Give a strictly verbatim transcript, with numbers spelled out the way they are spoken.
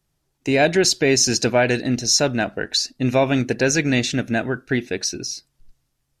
The address space is divided into subnetworks, involving the designation of network prefixes.